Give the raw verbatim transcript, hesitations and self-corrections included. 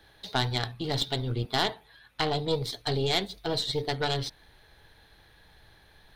Espanya i l'espanyolitat, elements aliens a la societat valenciana.